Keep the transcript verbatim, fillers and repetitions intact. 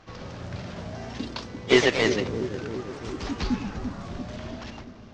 Easy peasy.